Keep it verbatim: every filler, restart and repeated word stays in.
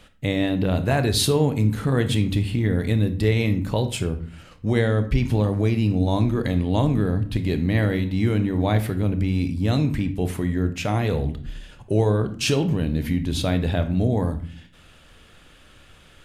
And uh, that is so encouraging to hear in a day and culture where people are waiting longer and longer to get married. You and your wife are going to be young people for your child or children if you decide to have more.